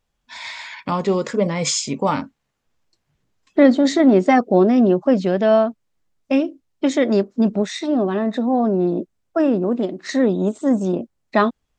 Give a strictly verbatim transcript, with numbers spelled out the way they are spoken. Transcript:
然后就特别难以习惯。是，就是你在国内你会觉得，哎，就是你你不适应完了之后，你会有点质疑自己。